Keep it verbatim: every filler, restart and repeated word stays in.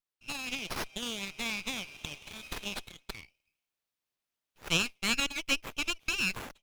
Same thing on your Thanksgiving feast.